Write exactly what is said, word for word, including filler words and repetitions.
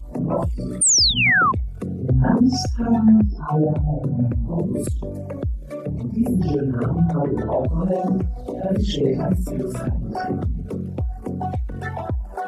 Diesen schönen Abend habe ich auch gehalten, da die Schläger ins Bild sein.